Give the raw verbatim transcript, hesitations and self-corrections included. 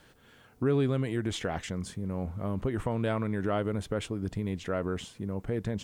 really limit your distractions, you know, um, put your phone down when you're driving, especially the teenage drivers, you know, pay attention